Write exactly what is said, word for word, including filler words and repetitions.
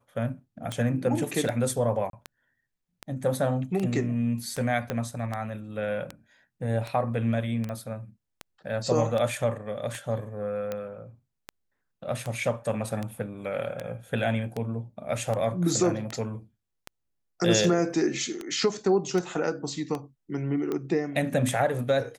فاهم؟ عشان انت ما شفتش ممكن. الاحداث ورا بعض. انت مثلا ممكن. ممكن سمعت مثلا عن ال- آه، حرب المارين مثلا. يعتبر صح. ده اشهر اشهر آه، اشهر شابتر مثلا في ال- في الانمي كله، اشهر ارك في الانمي بالظبط. كله. انا آه، سمعت ش- شفت برضه شويه حلقات بسيطه من من قدام. انت مش عارف بقى